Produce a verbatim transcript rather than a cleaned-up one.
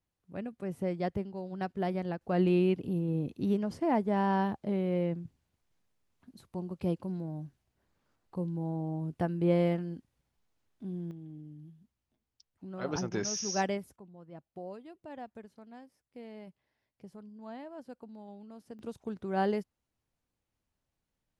Bueno, pues eh, ya tengo una playa en la cual ir y, y no sé, allá eh, supongo que hay como, como también mm, Hay uno- algunos bastantes. lugares como de apoyo para personas que, que son nuevas o como unos centros culturales.